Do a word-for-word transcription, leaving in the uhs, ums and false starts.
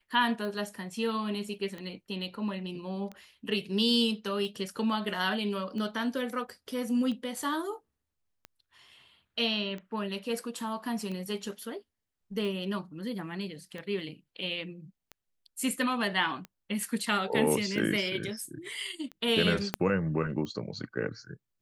cantas las canciones y que suene- tiene como el mismo ritmito y que es como agradable, no, no tanto el rock que es muy pesado. Eh, ponle que he escuchado canciones de Chop Suey, de, no, ¿cómo se llaman ellos? Qué horrible. Em, System of a Down. He escuchado Oh, canciones sí, de sí, ellos. sí. Em, Tienes buen, buen gusto musical, sí.